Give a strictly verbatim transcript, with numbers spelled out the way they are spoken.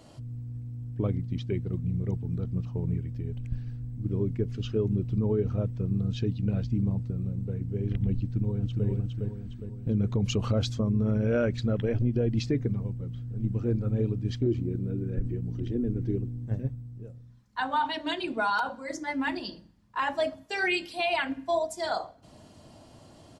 plak ik die stekker ook niet meer op, omdat het me gewoon irriteert. Ik bedoel, ik heb verschillende toernooien gehad en dan zit je naast iemand en dan ben je bezig met je toernooi aan het spelen. En dan komt zo'n gast van, uh, ja, ik snap echt niet dat je die sticker nog op hebt. En die begint dan een hele discussie en uh, daar heb je helemaal geen zin in natuurlijk. Ja. Ja. I want my money, Rob. Where's my money? I have like thirty K on Full Tilt.